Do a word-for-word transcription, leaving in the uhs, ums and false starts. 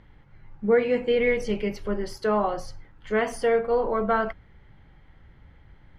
Were your theater tickets for the stalls, dress circle, or balcony?